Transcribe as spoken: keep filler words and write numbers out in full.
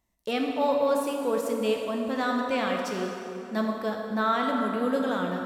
M O O C കോഴ്സിന്റെ ഒൻപതാമത്തെ ആഴ്ചയിൽ നമുക്ക് നാല് മൊഡ്യൂളുകളാണ്